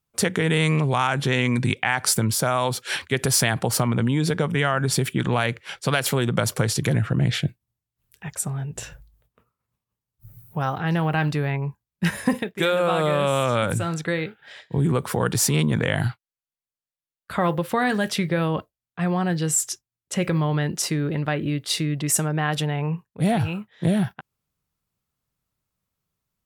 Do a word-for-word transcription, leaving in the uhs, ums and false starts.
ticketing, lodging, the acts themselves, get to sample some of the music of the artist if you'd like. So that's really the best place to get information. Excellent. Well, I know what I'm doing at the Good. End of August. Sounds great. We look forward to seeing you there. Carl, before I let you go, I want to just take a moment to invite you to do some imagining with yeah, me. Yeah.